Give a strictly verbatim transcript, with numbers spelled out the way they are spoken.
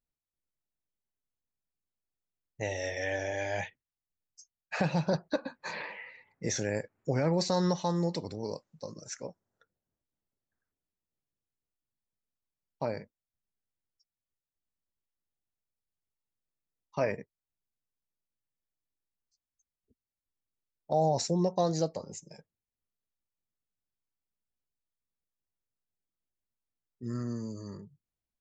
えええ、それ、親御さんの反応とかどうだったんですか？はい。はい。ああ、そんな感じだったんですね。うーん。